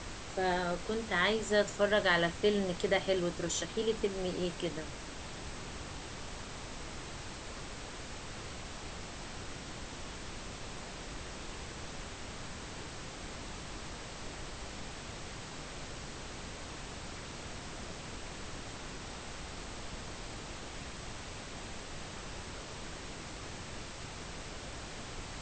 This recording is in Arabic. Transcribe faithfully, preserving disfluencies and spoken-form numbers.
فكنت عايزة اتفرج على فيلم كده حلو، ترشحيلي فيلم ايه كده؟